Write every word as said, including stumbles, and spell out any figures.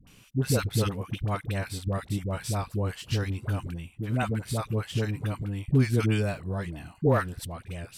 This episode of Wookie Podcast is brought to you by Southwest Trading Company. If you've not been to Southwest Trading Company, please go do that right now. Or after this podcast.